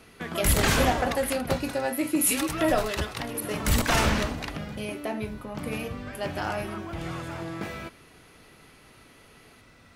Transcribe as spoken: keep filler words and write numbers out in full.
Que hacer que la parte ha sido un poquito más difícil, pero bueno, ahí estoy intentando. Eh, también como que trataba de